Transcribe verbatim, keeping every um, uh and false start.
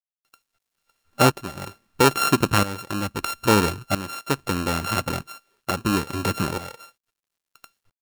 Ultimately, both superpowers end up exploding and restricting their inhabitants, albeit in different ways.